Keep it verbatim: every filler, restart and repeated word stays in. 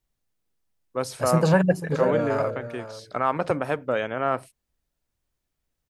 بس بس انت شكلك كون لي بقى بان كيكس. انا عامه بحب يعني، انا